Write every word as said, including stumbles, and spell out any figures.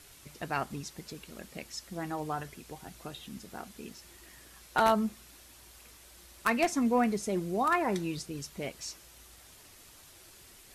about these particular picks, because I know a lot of people had questions about these. Um, I guess I'm going to say why I use these picks.